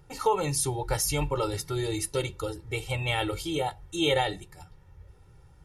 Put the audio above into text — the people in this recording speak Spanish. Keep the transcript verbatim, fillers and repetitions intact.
Es joven su vocación por los estudios históricos de genealogía y heráldica.